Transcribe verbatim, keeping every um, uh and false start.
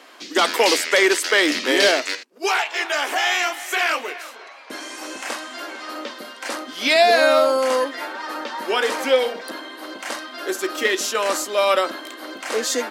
You gotta call a spade a spade, man. Yeah. What in the ham sandwich? Yeah. What it do? It's the kid Sean Slaughter. It's your